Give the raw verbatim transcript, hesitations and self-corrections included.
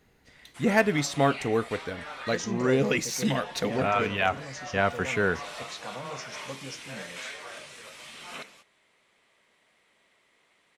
You had to be smart to work with them, like really smart to work uh, with yeah. them. Yeah, yeah, for sure.